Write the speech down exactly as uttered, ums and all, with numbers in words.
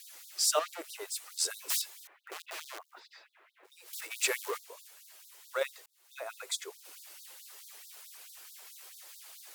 Selector Kids presents The Eject Workbook, read by Alex Jordan.